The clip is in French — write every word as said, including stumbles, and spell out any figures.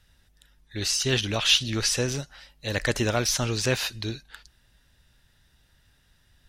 Le siège de l'archidiocèse est la cathédrale Saint-Joseph de